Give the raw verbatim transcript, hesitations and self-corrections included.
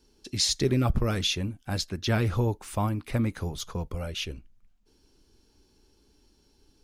is still in operation as the Jayhawk Fine Chemicals Corporation.